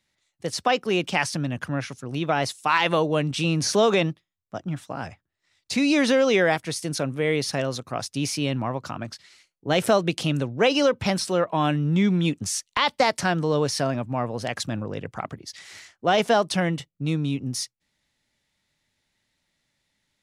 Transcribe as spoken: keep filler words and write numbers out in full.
that Spike Lee had cast him in a commercial for Levi's five oh one jeans slogan, button your fly. Two years earlier, after stints on various titles across D C and Marvel Comics, Liefeld became the regular penciler on New Mutants, at that time the lowest selling of Marvel's X-Men related properties. Liefeld turned New Mutants